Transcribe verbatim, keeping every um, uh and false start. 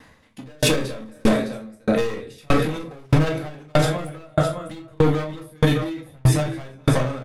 Gider şey açar mesela. E, şarkının orijinal kaydını açmaz da açmaz bir programda söylediği konser kaydını falan